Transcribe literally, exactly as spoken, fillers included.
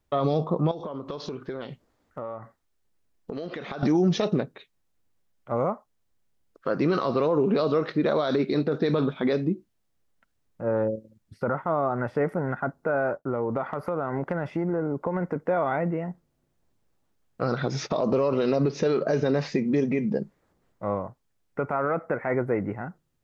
موقع موقع من التواصل الاجتماعي، اه. وممكن حد يقوم شتمك. اه. فدي من اضراره، وليه اضرار كتير قوي عليك. انت بتقبل بالحاجات دي؟ آه، بصراحة أنا شايف إن حتى لو ده حصل أنا ممكن أشيل الكومنت بتاعه عادي يعني. انا حاسسها اضرار لانها بتسبب اذى نفسي كبير جدا. اه. تتعرضت لحاجة زي دي ها؟